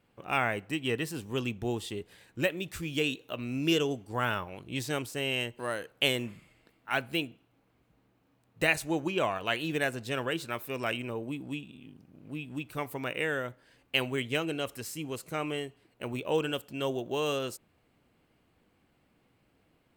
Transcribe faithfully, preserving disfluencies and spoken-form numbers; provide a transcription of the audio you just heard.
all right, th- yeah, this is really bullshit. Let me create a middle ground. You see what I'm saying? Right. And I think that's where we are. Like, even as a generation, I feel like, you know, we we we we come from an era and we're young enough to see what's coming and we old enough to know what was.